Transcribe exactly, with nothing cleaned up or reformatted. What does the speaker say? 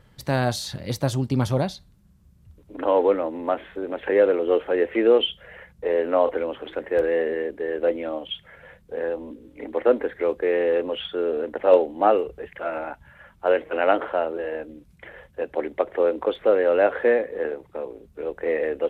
estas, estas últimas horas? No, bueno, más, más allá de los dos fallecidos, eh, no tenemos constancia de, de daños eh, importantes. Creo que hemos eh, empezado mal esta alerta naranja de, de, por impacto en costa de oleaje. Eh, creo que dos